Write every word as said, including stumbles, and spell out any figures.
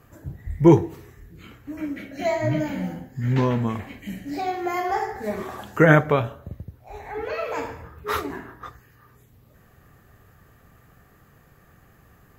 Boo. Mama. Mama. Grandpa.